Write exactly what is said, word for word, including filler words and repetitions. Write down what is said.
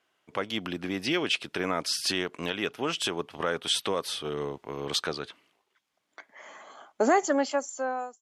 Погибли две девочки тринадцати лет. Можете вот про эту ситуацию рассказать? Вы знаете, мы сейчас